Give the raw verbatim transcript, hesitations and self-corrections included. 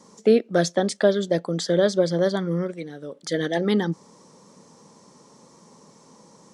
Van existir bastants casos de consoles basades en un ordinador, generalment amb poc més de cent milions de components.